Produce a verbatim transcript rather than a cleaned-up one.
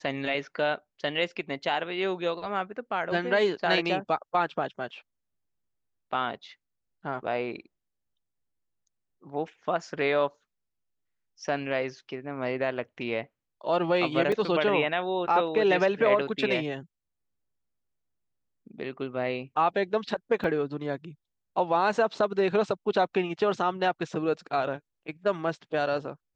Sunrise का sunrise कितने चार बजे हो गया होगा वहां पे तो पहाड़ों पे, सनराइज साढ़े नहीं नहीं चार पा, पाँच पाँच पाँच। पाँच। हाँ। भाई वो फर्स्ट रे ऑफ सनराइज कितने मजेदार लगती है। और वही अब ये भी बर्फ तो पे पड़ सोचो, रही है ना वो, तो आपके वो जो लेवल पे स्प्रेड और कुछ होती है। नहीं है, बिल्कुल भाई। आप एकदम छत पे खड़े हो दुनिया की, और वहां से आप सब देख रहे हो, सब कुछ आपके नीचे, और सामने आपके सूरज आ रहा है, एकदम मस्त प्यारा सा।